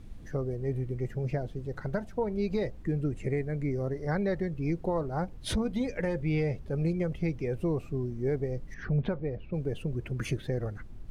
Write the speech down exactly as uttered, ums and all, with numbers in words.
초베 내두들이 총샤서 이제 간다 초니게 균주 제례는 게 여러 안내된 뒤고라 사우디 아라비아 점링념 체계소 수 여배 흉잡에 숭배 숭구 통비식 세로나